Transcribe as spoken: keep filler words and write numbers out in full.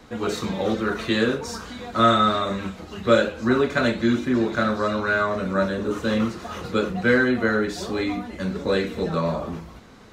with some older kids, um, but really kind of goofy, will kind of run around and run into things, but very, very sweet and playful dog.